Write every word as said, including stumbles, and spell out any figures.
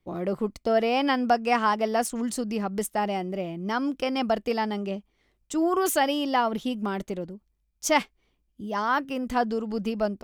ಒಡಹುಟ್ದೋರೇ ನನ್ ಬಗ್ಗೆ ಹಾಗೆಲ್ಲ ಸುಳ್‌ಸುದ್ದಿ ಹಬ್ಬಿಸ್ತಾರೆ ಅಂದ್ರೆ ನಂಬ್ಕೆನೇ ಬರ್ತಿಲ್ಲ ನಂಗೆ. ಚೂರೂ ಸರಿಯಿಲ್ಲ ಅವ್ರ್ ಹೀಗ್ ಮಾಡ್ತಿರೋದು. ಛೇ! ಯಾಕ್ ಇಂಥ ದುರ್ಬುದ್ಧಿ ಬಂತೋ!